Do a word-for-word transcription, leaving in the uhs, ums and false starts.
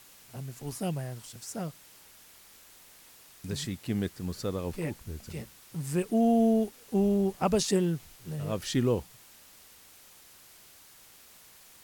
המפורסם היה, אני חושב, שר. זה שהקים את מוסד הרב קוק בעצם. כן, והוא, הוא אבא של... הרב שילה.